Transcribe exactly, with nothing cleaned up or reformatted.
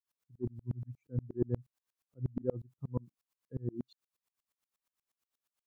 Bir de biz bunu güçlendirelim. Hani birazcık tamam e,